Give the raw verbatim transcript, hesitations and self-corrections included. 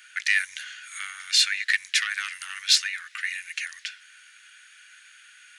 in, uh, so you can try it out anonymously or create an account.